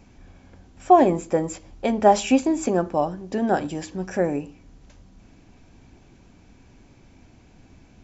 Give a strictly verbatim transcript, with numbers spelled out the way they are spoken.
For instance, industries in Singapore do not use mercury.